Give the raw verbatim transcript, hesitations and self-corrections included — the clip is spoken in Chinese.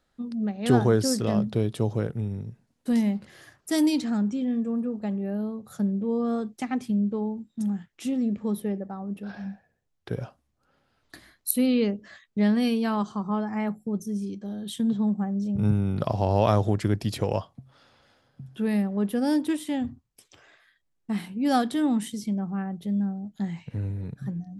嗯，没就了，会死了，就是真对，就会，嗯，对，在那场地震中，就感觉很多家庭都嗯支离破碎的吧，我觉得。对啊，所以人类要好好的爱护自己的生存环境。嗯，好好爱护这个地球啊，对，我觉得就是，哎，遇到这种事情的话，真的，哎，嗯，很难。